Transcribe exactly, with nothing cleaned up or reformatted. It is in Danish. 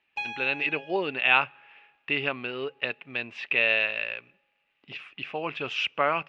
Men blandt andet et af rådene er det her med, at man skal i, i forhold til at spørge